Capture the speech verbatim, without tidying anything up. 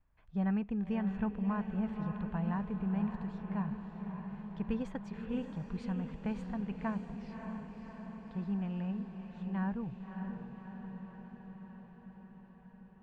Για να μην την δει ανθρώπου μάτι, έφυγε από το παλάτι ντυμένη φτωχικά και πήγε στα τσιφλίκια που ήσαμε χτες ήταν δικά της και έγινε, λέει, χιναρού.